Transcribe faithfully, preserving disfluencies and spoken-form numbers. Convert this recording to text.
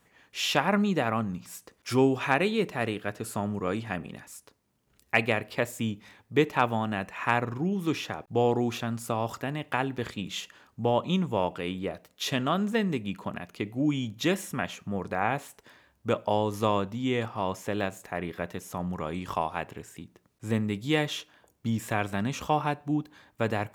شرمی در آن نیست. جوهره طریقت سامورایی همین است. اگر کسی بتواند هر روز و شب با روشن ساختن قلب خیش با این واقعیت چنان زندگی کند که گویی جسمش مرده است، به آزادی حاصل از طریقت سامورایی خواهد رسید. زندگیش بی سرزنش خواهد بود و در